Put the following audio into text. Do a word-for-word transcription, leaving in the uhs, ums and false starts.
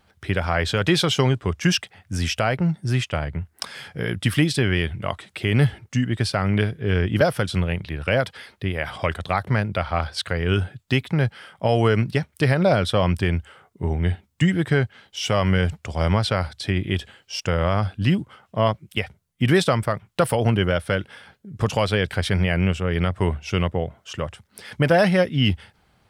Peter Heise, og det er så sunget på tysk, Sie steigen, Sie steigen. De fleste vil nok kende Dyveke-sangene, i hvert fald sådan rent litterært. Det er Holger Drachmann, der har skrevet digtene, og ja, det handler altså om den unge Dyveke, som drømmer sig til et større liv, og ja, i et vist omfang, der får hun det i hvert fald, på trods af, at Christian den anden så ender på Sønderborg Slot. Men der er her i